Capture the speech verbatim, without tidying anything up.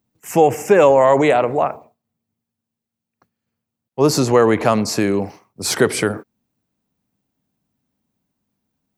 fulfill, or are we out of luck? Well, this is where we come to the Scripture.